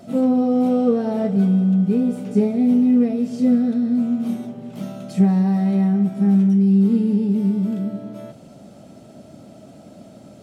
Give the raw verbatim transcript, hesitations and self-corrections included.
Forward in this generation, triumphantly.